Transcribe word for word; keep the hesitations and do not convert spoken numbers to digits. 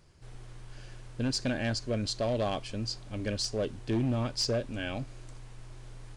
Then it's going to ask about installed options. I'm going to select Do Not Set Now.